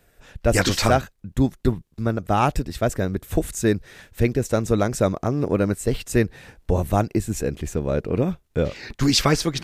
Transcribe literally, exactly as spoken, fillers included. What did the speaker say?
Dass ja, ich total. sag, du, du, man wartet, ich weiß gar nicht, mit fünfzehn fängt es dann so langsam an oder mit sechzehn, boah, wann ist es endlich soweit, oder? Ja. Du, ich weiß wirklich,